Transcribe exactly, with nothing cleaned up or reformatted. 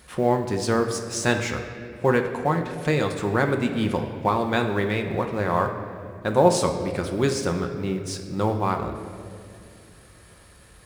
form deserves censure, for it quite fails to remedy evil while men remain what they are, and also because wisdom needs no violence.